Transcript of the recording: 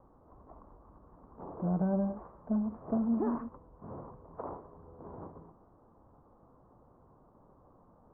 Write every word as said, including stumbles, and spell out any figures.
Da-da-da-da-da.